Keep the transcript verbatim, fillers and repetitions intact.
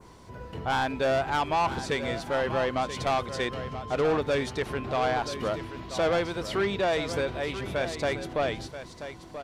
And uh, our marketing is very, very much targeted at all of those different diaspora. So over the three days that Asia Fest takes place,